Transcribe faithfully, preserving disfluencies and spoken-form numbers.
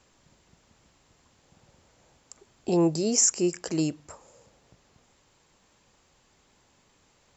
индийский клип